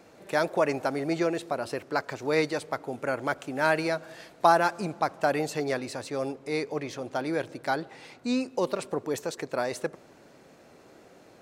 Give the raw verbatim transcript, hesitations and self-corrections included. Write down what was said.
Quedan cuarenta mil millones para hacer placas huellas, para comprar maquinaria, para impactar en señalización eh, horizontal y vertical y otras propuestas que trae este